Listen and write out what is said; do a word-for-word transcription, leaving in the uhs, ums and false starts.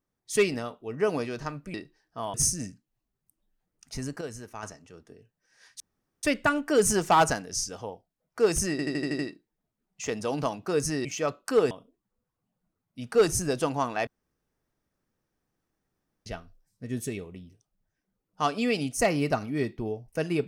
所以呢，我认为就是他们必哦是，其实各自发展就对了。所以当各自发展的时候，各自选总统，各自需要各以各自的状况来讲，那就最有利了。好，因为你在野党越多，分裂